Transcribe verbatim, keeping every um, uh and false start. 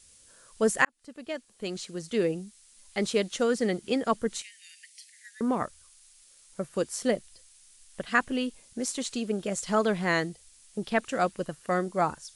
was apt to forget the things she was doing, and she had chosen an inopportune moment for her remark. Her foot slipped, but happily Mister Stephen Guest held her hand and kept her up with a firm grasp.